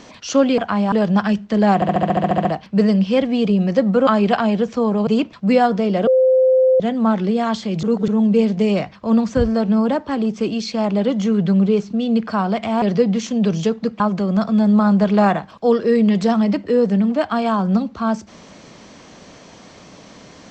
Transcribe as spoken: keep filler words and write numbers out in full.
Şol yer aýalarına aýtdylar. Biziň her birimizi bir aýry-aýry soragy diýip bu ýagdaýlary marly ýaşaýjyruň berdi. Onuň sözlerine görä polisiýa işgärleri Judyň resmi nikaly erde düşündirjekdik aldygyna ynanmandyrlar. Ol öýüne jaň edip özüniň we aýalynyň pas